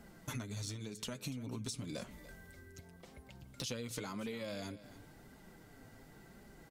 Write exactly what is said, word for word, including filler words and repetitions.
احنا جاهزين للتراكنج ونقول بسم الله. انت شايف العملية يعني